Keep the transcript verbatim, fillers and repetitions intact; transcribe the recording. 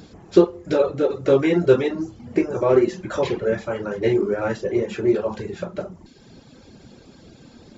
So the, the, the main the main thing about it is because of the very fine line, then you realize that yeah, actually a lot of things is fucked up.